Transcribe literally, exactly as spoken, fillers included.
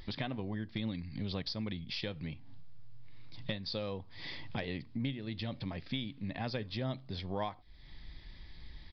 It was kind of a weird feeling. It was like somebody shoved me. And so I immediately jumped to my feet, and as I jumped, this rock